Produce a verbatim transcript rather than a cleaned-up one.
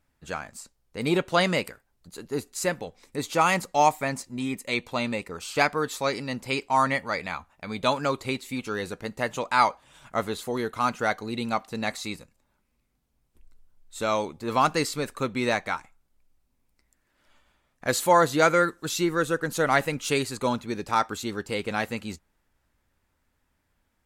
the Giants. They need a playmaker. It's, it's simple. This Giants offense needs a playmaker. Shepard, Slayton, and Tate aren't it right now. And we don't know Tate's future. He has a potential out of his four-year contract leading up to next season. So Devontae Smith could be that guy. As far as the other receivers are concerned, I think Chase is going to be the top receiver taken. I think he's